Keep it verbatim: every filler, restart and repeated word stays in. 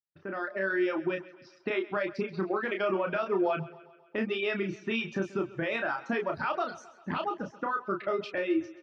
in our area with state-ranked teams, and we're going to go to another one in the M E C to Savannah. I'll tell you what, how about how about the start for Coach Hayes